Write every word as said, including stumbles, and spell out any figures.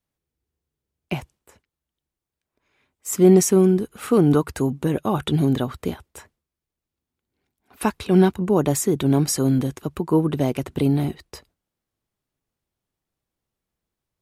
ett. Svinesund, sjunde oktober artonhundraåttioett. Facklorna på båda sidorna om sundet var på god väg att brinna ut.